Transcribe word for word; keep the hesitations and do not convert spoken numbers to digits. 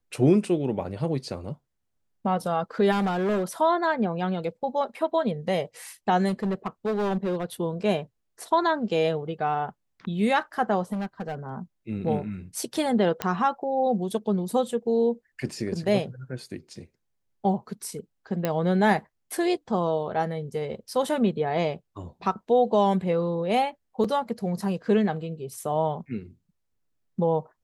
좋은 쪽으로 많이 하고 있지 않아? 맞아. 그야말로 선한 영향력의 표본, 표본인데 나는 근데 박보검 배우가 좋은 게 선한 게 우리가 유약하다고 생각하잖아. 응, 응, 뭐 응. 시키는 대로 다 하고 무조건 웃어주고 그치, 그치. 그렇게 근데 생각할 수도 있지. 어, 그치. 근데 어느 날 트위터라는 이제 소셜미디어에 어, 박보검 배우의 고등학교 동창이 글을 남긴 게 있어. 응, 뭐